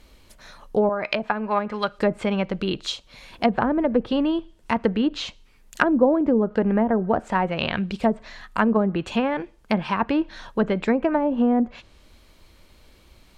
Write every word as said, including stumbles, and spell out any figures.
or if I'm going to look good sitting at the beach. If I'm in a bikini at the beach, I'm going to look good no matter what size I am, because I'm going to be tan and happy with a drink in my hand